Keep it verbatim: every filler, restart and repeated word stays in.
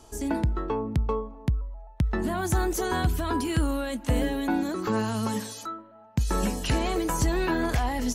That was until I found you right there in the crowd. You came into my life.